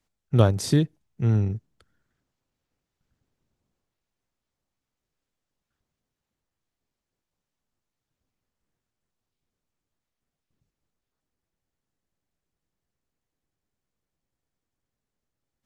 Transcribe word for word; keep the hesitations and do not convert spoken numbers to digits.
暖气，嗯